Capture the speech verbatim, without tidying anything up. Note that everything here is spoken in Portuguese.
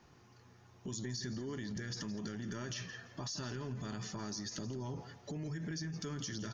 Os vencedores desta modalidade passarão para a fase estadual como representantes da